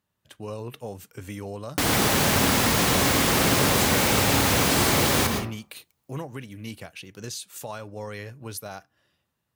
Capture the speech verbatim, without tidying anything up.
world of viola. Unique, well, not really unique actually, but this Fire Warrior was that